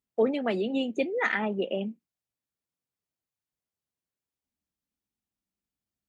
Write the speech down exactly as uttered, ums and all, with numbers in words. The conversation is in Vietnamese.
Ủa, nhưng mà diễn viên chính là ai vậy em?